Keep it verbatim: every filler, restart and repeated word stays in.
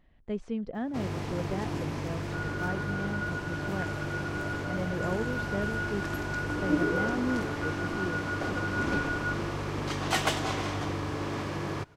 They seemed unable to adapt themselves to the white man and his work, and in the older, settled people, they have now nearly disappeared.